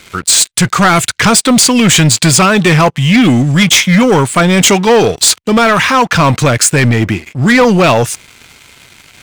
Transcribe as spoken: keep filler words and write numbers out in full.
to craft custom solutions designed to help you reach your financial goals, no matter how complex they may be. Real Wealth